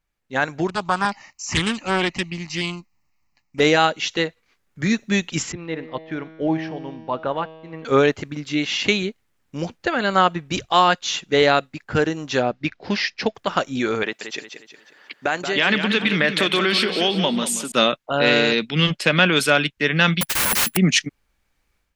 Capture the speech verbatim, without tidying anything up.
Yani burada bana senin öğretebileceğin veya işte büyük büyük isimlerin atıyorum Osho'nun, Bhagavad-Gita'nın öğretebileceği şeyi muhtemelen abi bir ağaç veya bir karınca, bir kuş çok daha iyi öğretecek. Bence yani burada bir metodoloji olmaması da e, bunun temel özelliklerinden bir tanesi değil mi? Çünkü